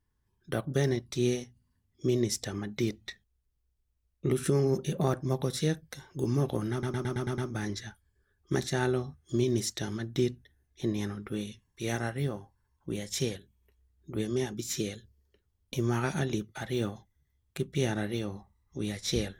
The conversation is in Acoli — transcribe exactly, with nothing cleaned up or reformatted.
dok bene tye minista madit. Lucung i ot moko cik gumoko Nabbanja macalo minista madit i nino dwe pyera aryo wi acel dwe me abicel i mwaka alip aryo ki pyera aryo wi acel.